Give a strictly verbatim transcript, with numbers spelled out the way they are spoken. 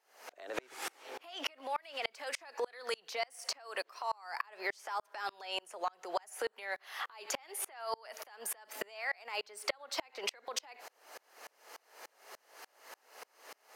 Hey, good morning. And a tow truck literally just towed a car out of your southbound lanes along the West Loop near I ten. So thumbs up there. And I just double checked and triple checked.